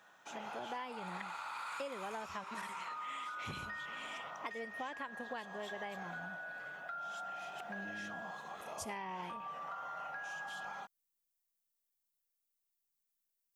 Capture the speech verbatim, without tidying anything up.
มันก็ได้อยู่นะเอ๊ะหรือว่าเราทำมาอาจจะเป็นเพราะทำทุกวันด้วยก็ได้มั้งใช่